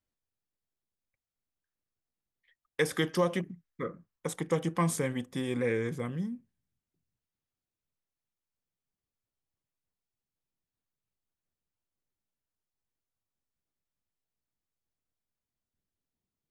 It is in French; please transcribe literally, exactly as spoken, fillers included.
Est-ce que toi, tu, est-ce que toi, tu penses inviter les amis?